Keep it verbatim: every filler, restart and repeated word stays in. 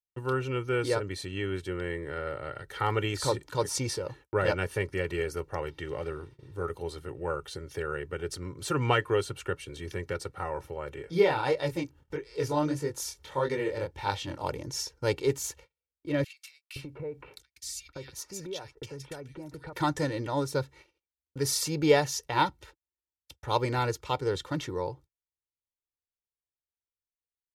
version of this. Yep. N B C U is doing a, a comedy it's called, called C I S O. Right, yep. And I think the idea is they'll probably do other verticals if it works in theory, but it's sort of micro subscriptions. You think that's a powerful idea? Yeah, I, I think, but as long as it's targeted at a passionate audience. Like it's, you know, if you take, if you take C B S, like C B S, it's a gigantic content and all this stuff. The C B S app is probably not as popular as Crunchyroll.